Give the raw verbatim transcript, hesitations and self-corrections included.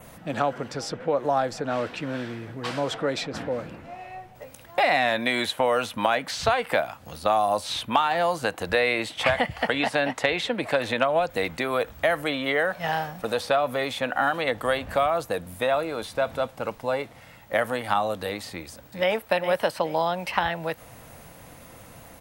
and helping to support lives in our community. We're most gracious for it. And News four's Mike Syka was all smiles at today's check presentation because you know what? They do it every year yeah. for the Salvation Army, a great cause that Value has stepped up to the plate every holiday season. They've been with us a long time with